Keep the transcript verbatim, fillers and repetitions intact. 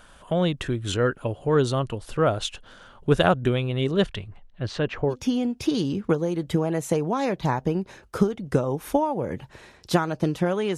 only to exert a horizontal thrust without doing any lifting. As such, hor- T N T related to N S A wiretapping could go forward. Jonathan Turley is